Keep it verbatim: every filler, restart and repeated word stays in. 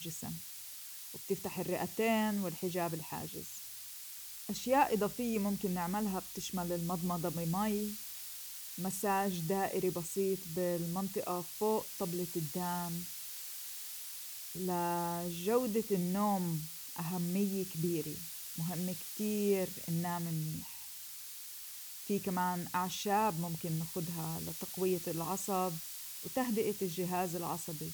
الجسم، وبتفتح الرئتين والحجاب الحاجز. أشياء إضافية ممكن نعملها بتشمل المضمضة بمي، مساج دائري بسيط بالمنطقة فوق طبلة الدان. لجودة النوم أهمية كبيرة، مهم كتير ننام منيح. في كمان أعشاب ممكن ناخدها لتقوية العصب وتهدئة الجهاز العصبي.